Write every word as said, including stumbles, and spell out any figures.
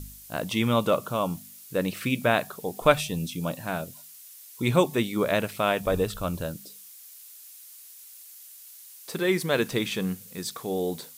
at gmail dot com with any feedback or questions you might have. We hope that you were edified by this content. Today's meditation is called